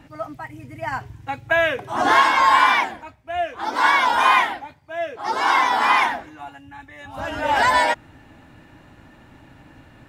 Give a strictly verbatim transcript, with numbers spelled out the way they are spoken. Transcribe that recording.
empat puluh empat Hijriah. Takbir. Allahu Akbar. Takbir. Allahu Akbar. Takbir. Allahu Akbar. Sallu ala Nabi Muhammad.